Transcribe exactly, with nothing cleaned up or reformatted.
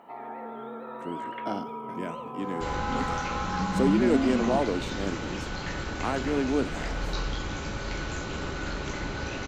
Uh, yeah, you knew it. Okay. So you knew at the end of all those shenanigans, I really would have.